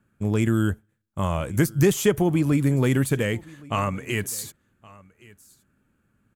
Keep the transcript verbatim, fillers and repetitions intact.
later. Uh, this this ship will be leaving later today. Um, it's